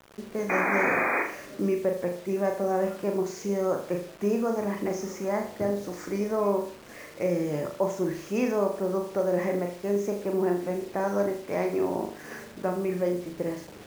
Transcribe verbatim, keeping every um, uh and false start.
Desde mi perspectiva, toda vez que hemos sido testigos de las necesidades que han sufrido eh, o surgido producto de las emergencias que hemos enfrentado en este año dos mil veintitrés.